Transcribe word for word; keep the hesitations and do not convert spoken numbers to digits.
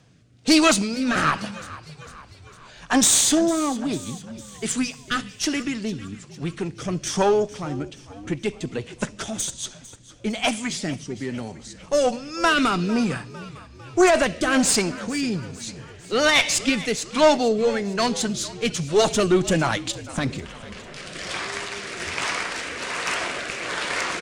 He was mad. And so are we, if we actually believe we can control climate predictably. The costs, in every sense, will be enormous. Oh, mamma mia! We are the dancing queens. Let's give this global warming nonsense its Waterloo tonight. Thank you.